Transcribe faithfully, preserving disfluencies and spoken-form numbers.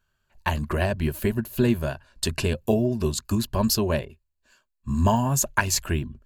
And grab your favorite flavor to clear all those goosebumps away. Mars Ice Cream,